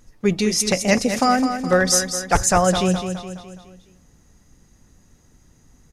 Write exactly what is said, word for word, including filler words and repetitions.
Reduced to antiphon, verse, doxology.